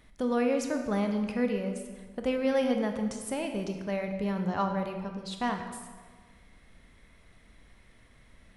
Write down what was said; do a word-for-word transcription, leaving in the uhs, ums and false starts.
The lawyers were bland and courteous, but they really had nothing to say, they declared, beyond the already published facts.